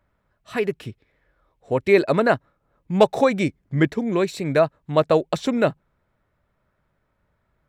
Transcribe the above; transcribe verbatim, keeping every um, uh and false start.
ꯍꯥꯏꯔꯛꯈꯤ꯫ ꯍꯣꯇꯦꯜ ꯑꯃꯅ ꯃꯈꯣꯏꯒꯤ ꯃꯤꯊꯨꯡꯂꯣꯏꯁꯤꯡꯗ ꯃꯇꯧ ꯑꯁꯨꯝꯅ